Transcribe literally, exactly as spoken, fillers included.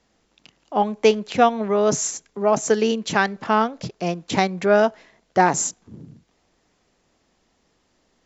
Ong Teng Cheong Rose Rosaline Chan Pang and Chandra Das